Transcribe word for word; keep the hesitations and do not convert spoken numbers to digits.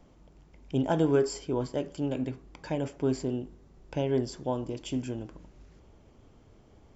in other words he was acting like the kind of person parents warn their children about